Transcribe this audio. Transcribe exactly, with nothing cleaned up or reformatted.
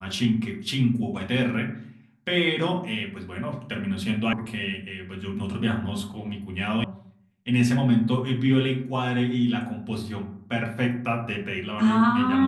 Machine que cinco P T R, pero eh, pues bueno, terminó siendo algo que eh, pues yo, nosotros viajamos con mi cuñado. En ese momento eh, vio el encuadre y la composición perfecta de pedir la orden. Ah.